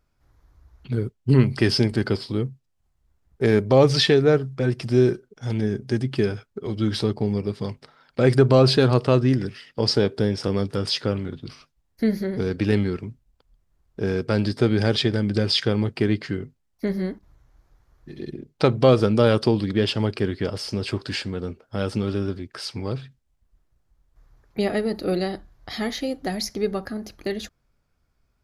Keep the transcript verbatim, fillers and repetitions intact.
Evet. Hı, kesinlikle katılıyorum. Ee, bazı şeyler belki de hani dedik ya o duygusal konularda falan. Belki de bazı şeyler hata değildir. O sebepten insanlar ders çıkarmıyordur. Hı hı. Ee, bilemiyorum. Ee, bence tabii her şeyden bir ders çıkarmak gerekiyor. Hı hı. Ee, tabii bazen de hayat olduğu gibi yaşamak gerekiyor aslında çok düşünmeden. Hayatın öyle de bir kısmı var. Ya evet, öyle her şeye ders gibi bakan tipleri